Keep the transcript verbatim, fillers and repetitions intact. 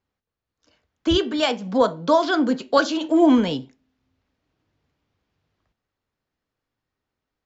Ты, блядь, бот, должен быть очень умный.